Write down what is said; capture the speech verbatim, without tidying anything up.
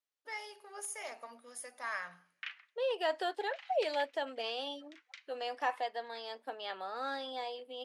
Bem, e com você? Como que você tá? Amiga, tô tranquila também. Tomei um café da manhã com a minha mãe, aí vim